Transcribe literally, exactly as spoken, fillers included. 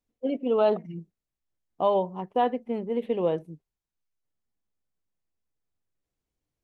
تنزلي في الوزن. اه، هتساعدك تنزلي في الوزن.